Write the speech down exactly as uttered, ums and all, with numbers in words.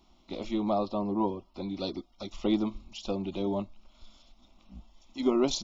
get a few miles down the road, then you like like free them, just tell them to do one. You got arrested